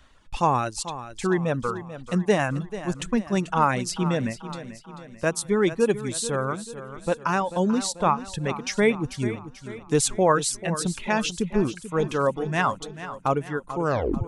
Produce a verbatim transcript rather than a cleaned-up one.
paused to remember, and then, with twinkling eyes, he mimicked, "That's very good of you, sir, but I'll only stop to make a trade with you, this horse and some cash to boot for a durable mount, out of your corral."